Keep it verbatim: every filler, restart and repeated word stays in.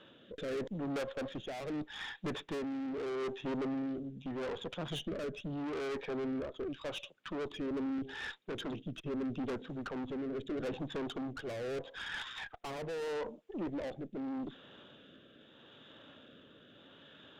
seit nunmehr zwanzig Jahren mit den äh, Themen, die wir aus der klassischen I T äh, kennen, also Infrastrukturthemen, natürlich die Themen, die dazugekommen sind in Richtung Rechenzentrum, Cloud, aber eben auch mit einem